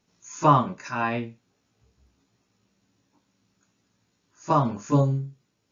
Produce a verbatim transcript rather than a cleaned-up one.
放开，放风。